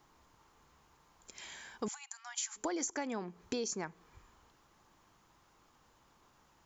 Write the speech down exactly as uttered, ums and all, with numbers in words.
выйду ночью в поле с конем песня